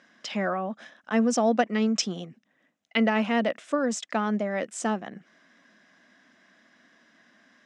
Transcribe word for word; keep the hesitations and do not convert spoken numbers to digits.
Terrell, I was all but nineteen, and I had at first gone there at seven.